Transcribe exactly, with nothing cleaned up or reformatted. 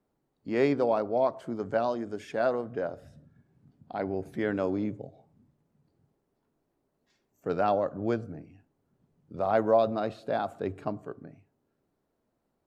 Yea, though I walk through the valley of the shadow of death, I will fear no evil. For thou art with me. Thy rod and thy staff, they comfort me.